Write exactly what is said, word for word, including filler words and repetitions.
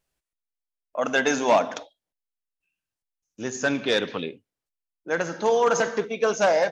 or that is what? Listen carefully. Let us थोड़ा सा typical सा है,